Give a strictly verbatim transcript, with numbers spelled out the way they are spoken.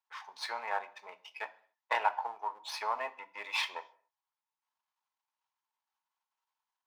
funzioni aritmetiche è la convoluzione di Dirichlet.